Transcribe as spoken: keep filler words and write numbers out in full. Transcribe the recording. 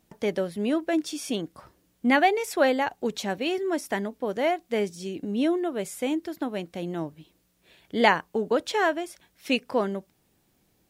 até dois mil e vinte e cinco. Na Venezuela, o chavismo está no poder desde mil novecentos e noventa e nove. Lá, Hugo Chávez ficou no